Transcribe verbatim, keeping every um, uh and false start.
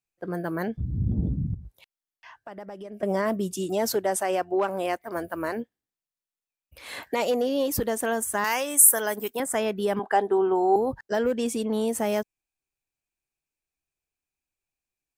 teman-teman. Pada bagian tengah bijinya sudah saya buang ya teman-teman. Nah, ini sudah selesai. Selanjutnya saya diamkan dulu. Lalu di sini saya